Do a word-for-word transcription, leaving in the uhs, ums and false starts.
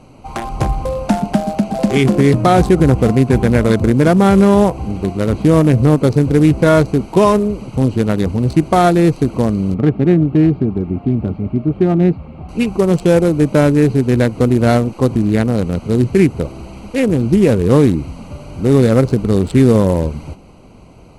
Este espacio que nos permite tener de primera mano declaraciones, notas, entrevistas con funcionarios municipales, con referentes de distintas instituciones y conocer detalles de la actualidad cotidiana de nuestro distrito. En el día de hoy, luego de haberse producido